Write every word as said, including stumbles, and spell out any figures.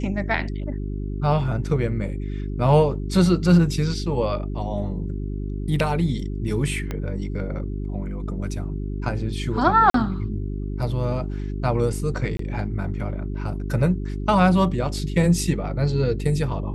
庭的感觉。它好像特别美。然后这是这是其实是我嗯意大利留学的一个朋友跟我讲，他是去过啊，他说那不勒斯可以还蛮漂亮，他可能他好像说比较吃天气吧，但是天气好的